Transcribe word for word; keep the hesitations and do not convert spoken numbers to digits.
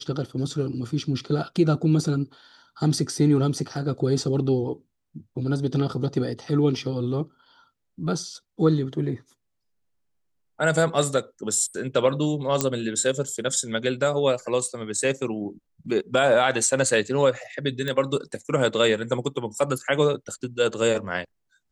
اشتغل في مصر مفيش مشكله، اكيد هكون مثلا همسك سينيور، همسك حاجه كويسه برضو، بمناسبه ان انا خبراتي بقت حلوه ان شاء الله. بس قول لي بتقول ايه؟ انا فاهم قصدك، بس انت برضو معظم اللي بيسافر في نفس المجال ده هو خلاص لما بيسافر وبقى قاعد السنه سنتين هو يحب الدنيا، برضو تفكيره هيتغير. انت ما كنت مخطط حاجه التخطيط ده هيتغير معاك.